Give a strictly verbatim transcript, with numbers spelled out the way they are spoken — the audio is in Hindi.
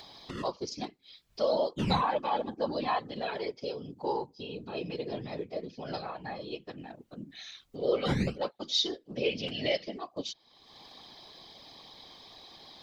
ऑफिस में। तो बार बार मतलब वो याद दिला रहे थे उनको कि भाई मेरे घर में अभी टेलीफोन लगाना है, ये करना है, वो करना है। वो लोग मतलब कुछ भेज ही नहीं रहे थे ना कुछ।